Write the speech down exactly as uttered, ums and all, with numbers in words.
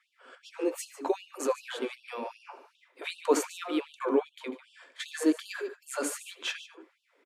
що нацистського залежні від нього, від послів їм пророків, через яких засвідчено,